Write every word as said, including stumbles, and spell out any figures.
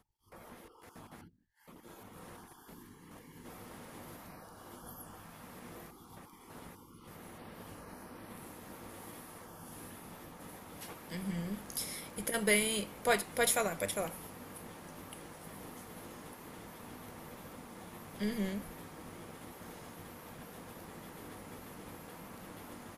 Uhum. E também. Pode, pode falar, pode falar. Uhum.